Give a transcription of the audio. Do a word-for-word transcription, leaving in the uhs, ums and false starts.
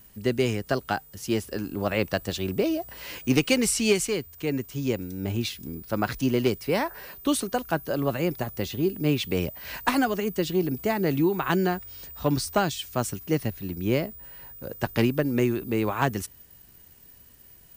بدا باهية تلقى السياسة الوضعية بتاع التشغيل باهية. إذا كان السياسات كانت هي ماهيش فما اختلالات فيها توصل تلقى الوضعية بتاع التشغيل ماهيش باهية. احنا وضعية التشغيل نتاعنا اليوم عندنا خمسطاش فاصلة ثلاثة بالمئة تقريبا ما يعادل